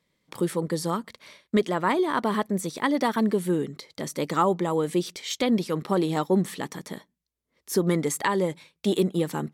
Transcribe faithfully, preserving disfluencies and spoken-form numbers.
Prüfung gesorgt. Mittlerweile aber hatten sich alle daran gewöhnt, dass der graublaue Wicht ständig um Polly herumflatterte. Zumindest alle, die in ihr Vampir